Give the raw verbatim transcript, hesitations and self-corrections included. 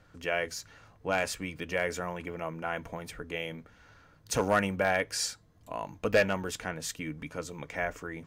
Jags last week. The Jags are only giving up nine points per game to running backs, um, but that number is kind of skewed because of McCaffrey.